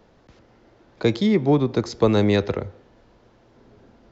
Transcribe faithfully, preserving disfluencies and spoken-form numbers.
какие будут экспонометры